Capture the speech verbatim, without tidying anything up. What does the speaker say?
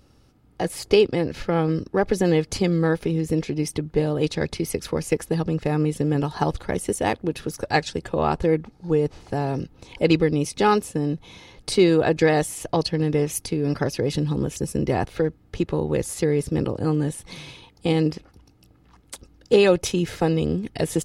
a statement from Representative Tim Murphy, who's introduced a bill, H R twenty-six forty-six, the Helping Families in Mental Health Crisis Act, which was actually co-authored with um, Eddie Bernice Johnson, to address alternatives to incarceration, homelessness, and death for people with serious mental illness. And A O T funding, assisted